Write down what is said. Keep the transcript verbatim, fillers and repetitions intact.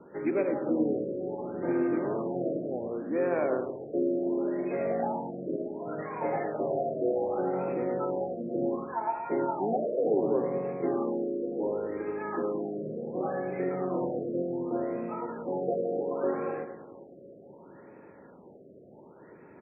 You better go. Yeah.